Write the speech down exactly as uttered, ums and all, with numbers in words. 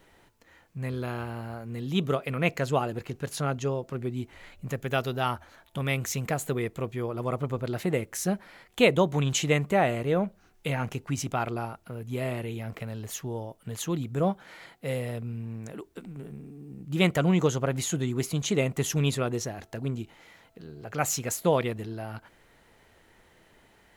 nel, nel libro, e non è casuale perché il personaggio proprio di, interpretato da Tom Hanks in Castaway è proprio, lavora proprio per la FedEx, che dopo un incidente aereo, e anche qui si parla uh, di aerei anche nel suo, nel suo libro, ehm, diventa l'unico sopravvissuto di questo incidente su un'isola deserta, quindi la classica storia della